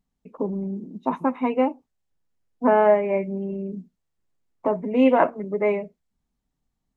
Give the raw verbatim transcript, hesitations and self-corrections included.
يكون مش احسن حاجة. ها يعني، طب ليه بقى من البداية؟